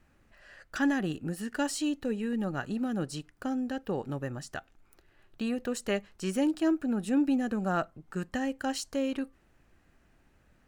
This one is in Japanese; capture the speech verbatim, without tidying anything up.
かなり難しいというのが今の実感だと述べました。理由として、事前キャンプの準備などが具体化している